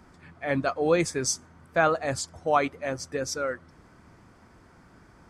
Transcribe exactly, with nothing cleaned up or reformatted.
And the oasis fell as quiet as desert.